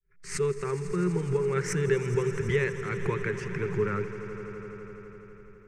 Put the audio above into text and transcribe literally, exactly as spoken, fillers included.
So tanpa membuang masa dan membuang tebiat, aku akan ceritakan korang